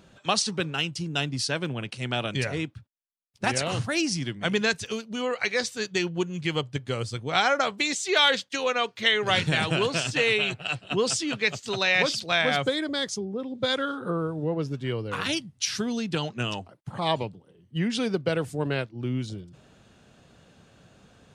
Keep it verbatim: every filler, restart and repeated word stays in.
Must have been nineteen ninety-seven when it came out on yeah. tape. That's yeah. crazy to me. I mean, that's we were. I guess they, they wouldn't give up the ghost. Like, well, I don't know. V C R's doing okay right now. We'll see. We'll see who gets the last was, laugh. Was Betamax a little better, or what was the deal there? I truly don't know. Probably. Usually, the better format loses.